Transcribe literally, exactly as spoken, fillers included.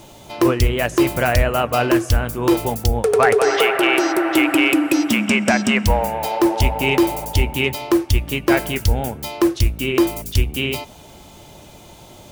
Olhei assim pra ela balançando o bumbum. Vai, tique, tique, tique, tá que bom. Tique, tique, tique, tá que bom. Tique, tique.